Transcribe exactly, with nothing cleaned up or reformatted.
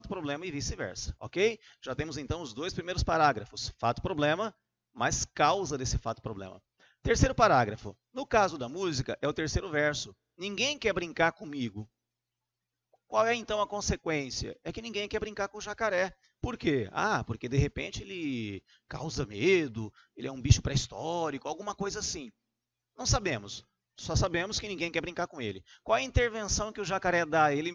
problema e vice-versa, ok? Já temos então os dois primeiros parágrafos, fato-problema, mais causa desse fato-problema. Terceiro parágrafo, no caso da música, é o terceiro verso. Ninguém quer brincar comigo. Qual é então a consequência? É que ninguém quer brincar com o jacaré. Por quê? Ah, porque de repente ele causa medo, ele é um bicho pré-histórico, alguma coisa assim. Não sabemos, só sabemos que ninguém quer brincar com ele. Qual é a intervenção que o jacaré dá a ele